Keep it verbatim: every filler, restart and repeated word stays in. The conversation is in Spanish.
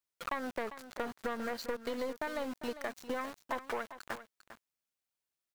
contextos donde se utiliza la implicación opuesta.